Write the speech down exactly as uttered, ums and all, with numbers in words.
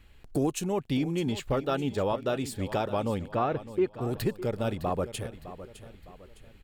કોચનો ટીમની નિષ્ફળતાની જવાબદારી સ્વીકારવાનો ઇનકાર એ ક્રોધિત કરનારી બાબત છે.